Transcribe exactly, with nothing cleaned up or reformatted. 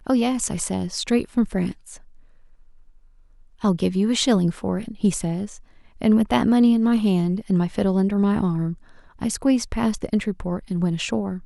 "Oh yes," I says, "straight from France." "I'll give you a shilling for it," he says, and with that money in my hand and my fiddle under my arm, I squeezed past the entry port and went ashore.